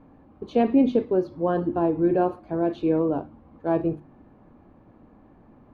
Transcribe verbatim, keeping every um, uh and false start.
The championship was won by Rudolf Caracciola, driving